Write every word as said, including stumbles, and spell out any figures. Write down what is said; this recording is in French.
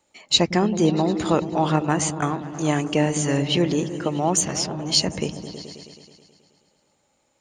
Chacun des membres en ramasse un et un gaz violet commence à s'en échapper.